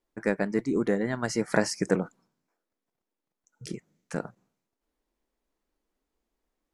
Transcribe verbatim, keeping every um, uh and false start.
Agak kan, jadi udaranya masih fresh gitu loh. Gitu.